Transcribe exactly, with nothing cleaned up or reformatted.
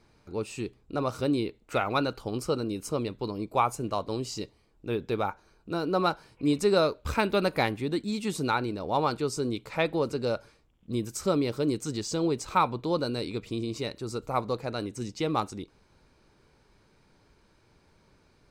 过去，那么和你转弯的同侧的你侧面不容易刮蹭到东西，对对吧？那那么你这个判断的感觉的依据是哪里呢？往往就是你开过这个你的侧面和你自己身位差不多的那一个平行线，就是差不多开到你自己肩膀这里。